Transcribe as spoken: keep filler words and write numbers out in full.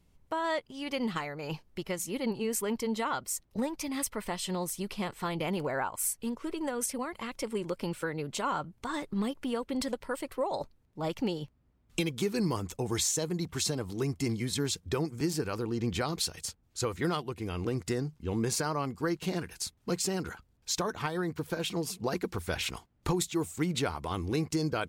But you didn't hire me because you didn't use LinkedIn Jobs. LinkedIn has professionals you can't find anywhere else, including those who aren't actively looking for a new job, but might be open to the perfect role, like me. In a given month, over seventy percent of LinkedIn users don't visit other leading job sites. So if you're not looking on LinkedIn, you'll miss out on great candidates like Sandra. Start hiring professionals like a professional. Post your free job on linkedin dot